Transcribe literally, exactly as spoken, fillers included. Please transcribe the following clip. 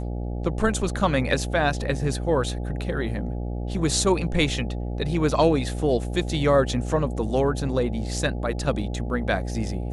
The prince was coming as fast as his horse could carry him. He was so impatient that he was always full fifty yards in front of the lords and ladies sent by Tubby to bring back Zizi.